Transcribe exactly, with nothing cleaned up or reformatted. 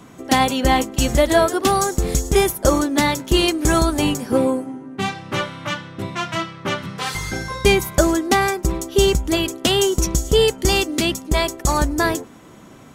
Paddywhack gave the dog a bone. This old man came rolling home. This old man, he played eight. He played knick-knack on my